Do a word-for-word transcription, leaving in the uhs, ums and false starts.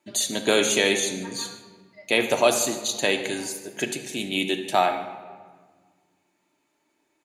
negotiations gave the hostage-takers the critically needed time.